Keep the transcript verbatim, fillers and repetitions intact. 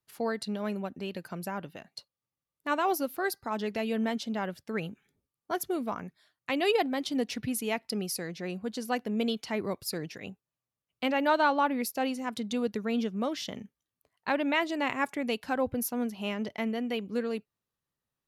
forward to knowing what data comes out of it. Now, that was the first project that you had mentioned out of three. Let's move on. I know you had mentioned the trapeziectomy surgery, which is like the mini tightrope surgery. And I know that a lot of your studies have to do with the range of motion. I would imagine that after they cut open someone's hand and then they literally